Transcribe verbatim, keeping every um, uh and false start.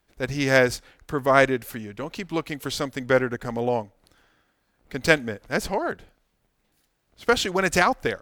that he has provided for you. Don't keep looking for something better to come along. Contentment. That's hard, especially when it's out there.